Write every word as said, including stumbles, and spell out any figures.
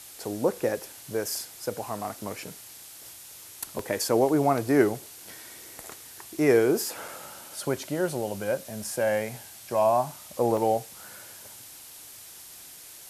to look at this simple harmonic motion. Okay, so what we want to do is switch gears a little bit and say, draw a little